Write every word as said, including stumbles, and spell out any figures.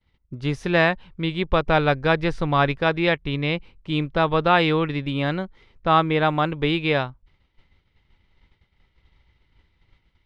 जिसलै मिगी पता लग्गा जे समारिका दी हट्टी ने कीमतां बधाई ओड़ी दियां न तां मेरा मन बेही गेआ।